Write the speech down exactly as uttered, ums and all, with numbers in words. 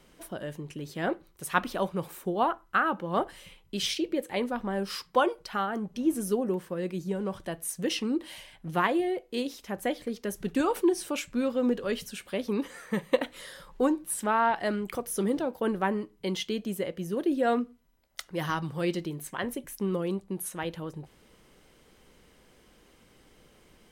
veröffentliche. Das habe ich auch noch vor, aber ich schiebe jetzt einfach mal spontan diese Solo-Folge hier noch dazwischen, weil ich tatsächlich das Bedürfnis verspüre, mit euch zu sprechen. Und zwar ähm, kurz zum Hintergrund, wann entsteht diese Episode hier? Wir haben heute den zwanzigsten neunten zweitausend.